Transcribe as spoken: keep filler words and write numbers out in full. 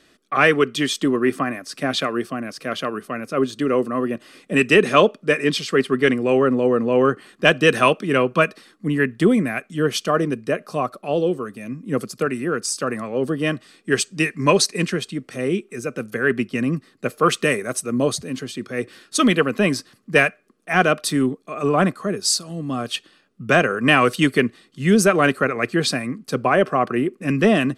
I would just do a refinance, cash out, refinance, cash out, refinance. I would just do it over and over again. And it did help that interest rates were getting lower and lower and lower. That did help, you know, but when you're doing that, you're starting the debt clock all over again. You know, if it's a thirty year, it's starting all over again. Your the most interest you pay is at the very beginning, the first day. That's the most interest you pay. So many different things that add up to a line of credit is so much better. Now, if you can use that line of credit, like you're saying, to buy a property, and then